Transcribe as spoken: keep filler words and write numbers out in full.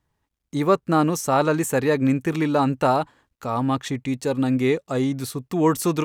ಇವತ್ ನಾನು ಸಾಲಲ್ಲಿ ಸರ್ಯಾಗ್ ನಿಂತಿರ್ಲಿಲ್ಲ ಅಂತ ಕಾಮಾಕ್ಷಿ ಟೀಚರ್ ನಂಗೆ ಐದ್ ಸುತ್ತ್ ಓಡ್ಸುದ್ರು.